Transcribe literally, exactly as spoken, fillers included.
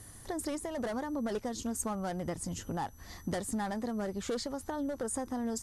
శ్రీశైల బ్రహ్మరాంబ మల్లికార్జున స్వామి వారిని దర్శించుకున్నారు. దర్శనానంతరం వారికి శేషవస్త్రాలను ప్రసాదాలను